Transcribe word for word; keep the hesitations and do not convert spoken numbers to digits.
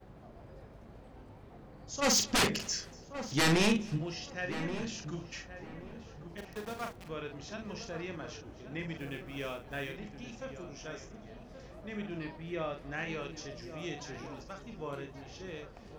ساسپکت یعنی مشتری مشکوک. ابتدا وقتی وارد میشن مشتری مشکوکه، نمیدونه بیاد نیاد، کیف فروش هست دیگه، نمیدونه بیاد نیاد چجوریه چجوریه. وقتی وارد میشه